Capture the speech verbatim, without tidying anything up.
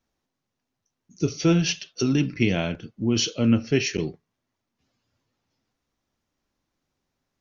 The first Olympiad was unofficial.